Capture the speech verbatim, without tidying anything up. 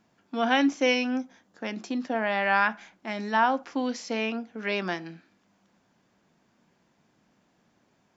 Mohan Singh, Quentin Pereira, and Lau Poo Seng Raymond.